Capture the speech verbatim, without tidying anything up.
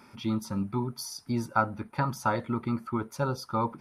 jeans and boots is at the campsite looking through a telescope